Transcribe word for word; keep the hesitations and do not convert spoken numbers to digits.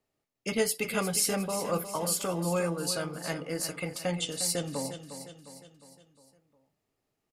It has become a symbol of Ulster loyalism and is a contentious symbol.